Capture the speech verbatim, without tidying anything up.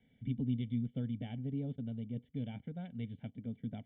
people need to do thirty bad videos and then they get good after that, and they just have to go through that